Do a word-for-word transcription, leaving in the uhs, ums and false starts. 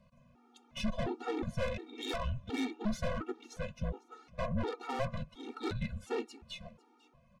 之后他又在里昂对罗塞尔的比赛中把握他的第一个联赛进球。